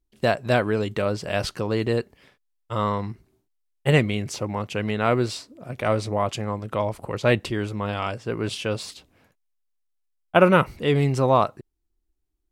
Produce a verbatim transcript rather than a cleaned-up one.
that that really does escalate it. Um, and it means so much. I mean, I was like, I was watching on the golf course. I had tears in my eyes. It was just, I don't know. It means a lot.